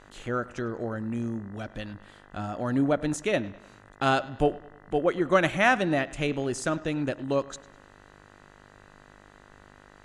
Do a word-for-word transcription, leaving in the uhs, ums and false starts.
character or a new weapon uh, or a new weapon skin. Uh, but but what you're going to have in that table is something that looks